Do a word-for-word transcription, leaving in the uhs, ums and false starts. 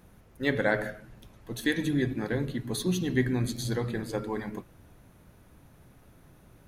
Nie brak — potwierdził jednoręki, posłusznie biegnąc wzrokiem za dłonią pod...